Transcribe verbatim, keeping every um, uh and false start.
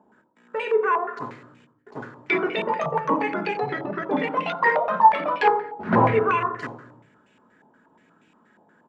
Baby rock. Baby rock.